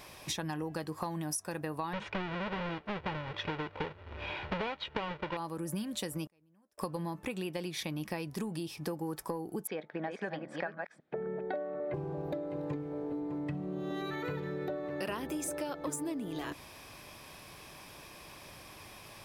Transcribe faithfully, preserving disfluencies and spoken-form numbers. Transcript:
Naša naloga duhovne oskrbe v vojski je gledanje upanja človeku. Več po pogovoru z njim čez nekaj minut, ko bomo pregledali še nekaj drugih dogodkov v cerkvi na Slovenskem. Radijska oznanila.